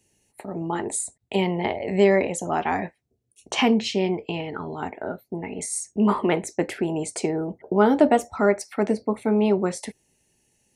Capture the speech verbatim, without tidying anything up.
for months, and there is a lot of tension and a lot of nice moments between these two. One of the best parts for this book for me was to